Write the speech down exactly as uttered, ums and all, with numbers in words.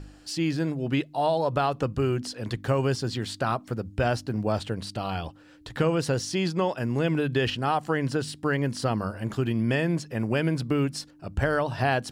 season will be all about the boots, and Tecovas is your stop for the best in Western style. Tecovas has seasonal and limited edition offerings this spring and summer, including men's and women's boots, apparel, hats,